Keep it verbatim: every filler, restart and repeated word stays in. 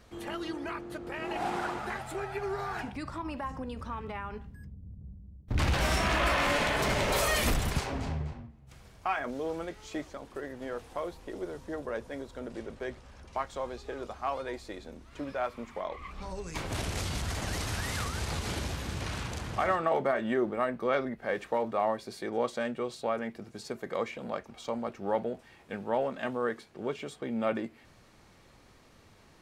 Tell you not to panic. That's when you run. You call me back when you calm down. Hi, I'm Lou Minnick, chief film critic of the New York Post, here with a review of what I think is going to be the big box office hit of the holiday season, two thousand twelve. Holy. I don't know about you, but I'd gladly pay twelve dollars to see Los Angeles sliding to the Pacific Ocean like so much rubble in Roland Emmerich's deliciously nutty